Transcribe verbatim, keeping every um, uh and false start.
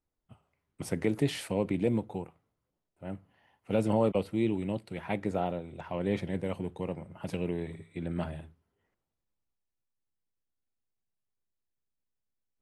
ما سجلتش فهو بيلم الكوره. تمام. فلازم هو يبقى طويل وينط ويحجز على اللي حواليه عشان يقدر ياخد الكوره، ما حدش غيره يلمها يعني.